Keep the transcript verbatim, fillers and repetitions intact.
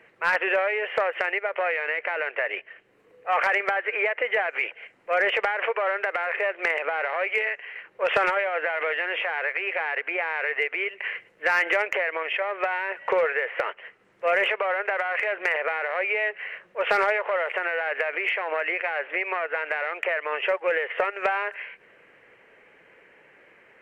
محدوده‌های ساسانی و پایانه کلانتری. آخرین وضعیت جوی: بارش برف و باران در برخی از محورهای استان‌های آذربایجان شرقی، غربی، اردبیل، زنجان، کرمانشاه و کردستان. بارش باران در برخی از محورهای استان‌های خراسان رضوی، شمالی، قزوین، مازندران، کرمانشاه، گلستان و